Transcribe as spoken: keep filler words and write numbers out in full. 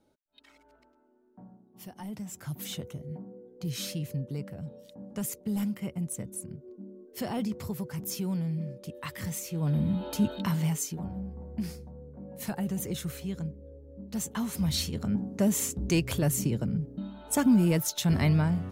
Für all das Kopfschütteln, die schiefen Blicke, das blanke Entsetzen. Für all die Provokationen, die Aggressionen, die Aversionen. Für all das Echauffieren, das Aufmarschieren, das Deklassieren. Sagen wir jetzt schon einmal